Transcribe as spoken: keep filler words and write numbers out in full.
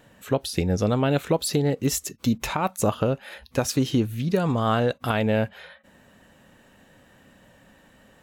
Flop-Szene, sondern meine Flop-Szene ist die Tatsache, dass wir hier wieder mal eine